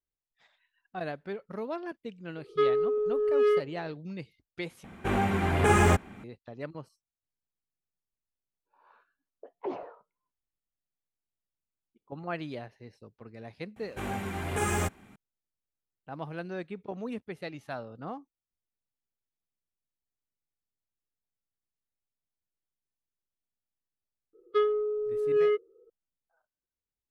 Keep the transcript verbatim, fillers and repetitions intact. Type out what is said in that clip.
Ahora, pero robar la tecnología, ¿no? ¿No causaría alguna especie de estaríamos ¿Cómo harías eso? Porque la gente, estamos hablando de equipo muy especializado, ¿no? Decime,